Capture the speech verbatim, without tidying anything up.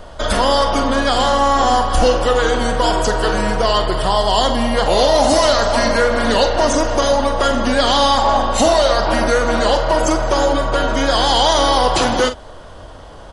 ਫੋਕਰੇ ਬਸ ਕਲੀ ਦਾ ਦਿਖਾਵਾ ਨਹੀਂ ਹੋ ਹੋਇਆ ਕਿ ਜੇ ਨਹੀਂ ਆਪਸ ਤਾਉਨ ਟੰਗਿਆ ਹੋਇਆ ਕਿ ਜੇ ਨਹੀਂ ਆਪਸ ਤਾਉਨ ਟੰਗਿਆ ਪਿੰਡ